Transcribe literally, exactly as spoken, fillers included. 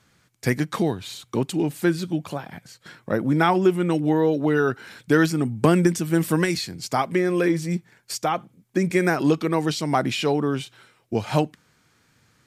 Take a course, go to a physical class, right? We now live in a world where there is an abundance of information. Stop being lazy. Stop thinking that looking over somebody's shoulders will help